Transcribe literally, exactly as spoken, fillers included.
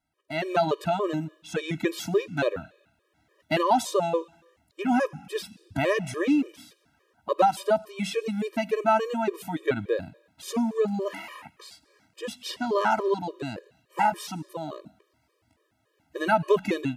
and melatonin so you can sleep better. And also, you don't have just bad dreams about stuff that you shouldn't even be thinking about anyway before you go to bed. So relax. Just chill out a little bit. Have some fun. And then I bookended